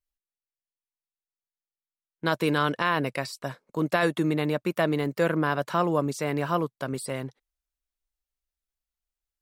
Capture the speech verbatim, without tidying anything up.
Natina on äänekästä, kun täytyminen ja pitäminen törmäävät haluamiseen ja haluttamiseen.